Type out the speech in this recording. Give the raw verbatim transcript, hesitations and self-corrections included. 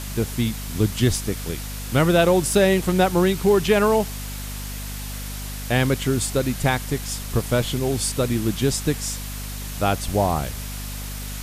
defeat logistically. Remember that old saying from that Marine Corps general? Amateurs study tactics, professionals study logistics. That's why.